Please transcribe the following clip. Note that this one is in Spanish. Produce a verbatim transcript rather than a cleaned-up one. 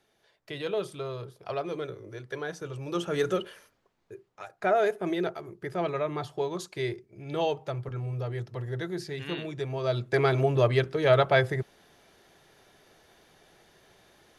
Que yo los, los, hablando, bueno, del tema ese de los mundos abiertos, a- cada vez también a- empiezo a valorar más juegos que no optan por el mundo abierto, porque creo que se hizo Mm, muy de moda el tema del mundo abierto y ahora parece que